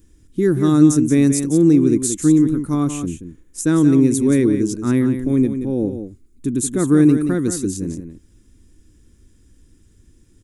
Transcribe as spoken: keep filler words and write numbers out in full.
Here Hans advanced only with extreme precaution, sounding his way with his iron-pointed pole, to discover any crevices in it.